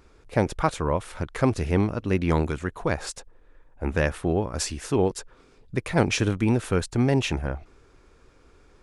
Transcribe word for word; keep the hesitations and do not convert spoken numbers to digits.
Count Pateroff had come to him at Lady Ongar's request, and therefore, as he thought, the Count should have been the first to mention her.